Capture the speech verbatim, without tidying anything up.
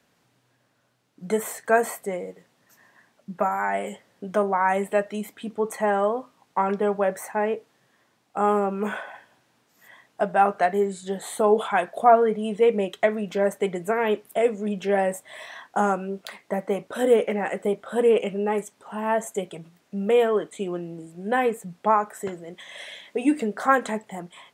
disgusted by the lies that these people tell on their website um, about that it is just so high quality. They make every dress, they design every dress, um, that they put it in a, they put it in a nice plastic and mail it to you in these nice boxes, and you can contact them